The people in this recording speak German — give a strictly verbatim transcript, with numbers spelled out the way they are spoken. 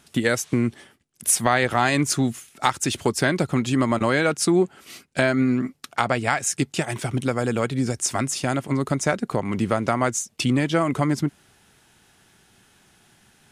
die ersten zwei Reihen zu achtzig Prozent. Da kommt natürlich immer mal neue dazu. Ähm, aber ja, es gibt ja einfach mittlerweile Leute, die seit zwanzig Jahren auf unsere Konzerte kommen. Und die waren damals Teenager und kommen jetzt mit